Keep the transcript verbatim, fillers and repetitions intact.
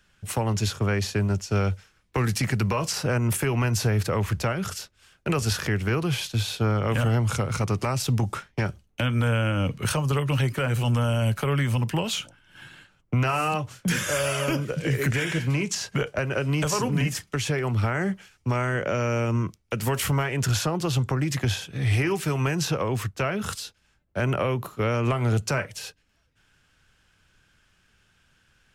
opvallend is geweest in het uh, politieke debat en veel mensen heeft overtuigd. En dat is Geert Wilders. Dus uh, over ja. hem ga, gaat het laatste boek. Ja. En uh, gaan we er ook nog een krijgen van uh, Caroline van der Plas? Nou, uh, ik denk het niet. En, uh, niet, en waarom niet? Niet per se om haar. Maar uh, het wordt voor mij interessant als een politicus heel veel mensen overtuigt. En ook uh, langere tijd.